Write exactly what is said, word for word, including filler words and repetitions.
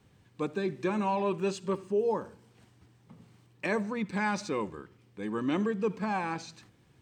But they've done all of this before. Every Passover, they remembered the past,